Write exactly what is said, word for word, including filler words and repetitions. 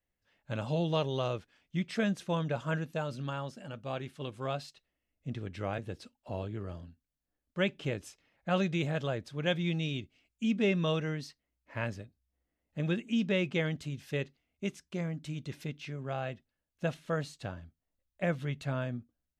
and a whole lot of love, you transformed one hundred thousand miles and a body full of rust into a drive that's all your own. Brake kits, L E D headlights, whatever you need, eBay Motors has it. And with eBay Guaranteed Fit, it's guaranteed to fit your ride the first time, every time,